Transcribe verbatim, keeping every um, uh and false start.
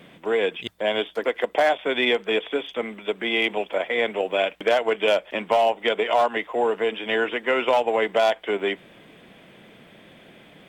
bridge, and it's the, the capacity of the system to be able to handle that. That would uh, involve uh, the Army Corps of Engineers. It goes all the way back to the